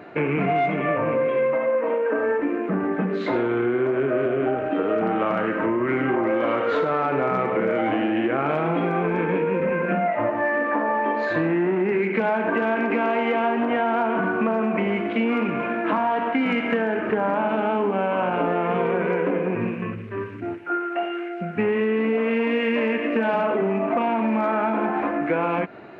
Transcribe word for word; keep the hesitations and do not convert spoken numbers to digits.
Selai bulu laksana belian, sigap dan gayanya membikin hati tertawa. Beta umpama gaya